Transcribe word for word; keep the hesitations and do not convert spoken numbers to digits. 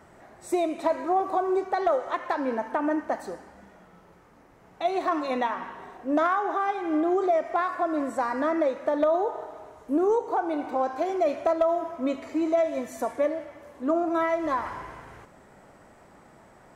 sim that rol khom ni talo atami na taman tachu ei hang ena now hai nu le pa khomin zana nei talo nu khomin tho thei nei talo mit khile in sopel lungai na